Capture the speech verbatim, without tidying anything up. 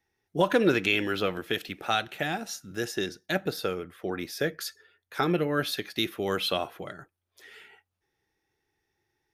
Welcome to the Gamers Over fifty podcast. This is episode forty-six, Commodore sixty-four software.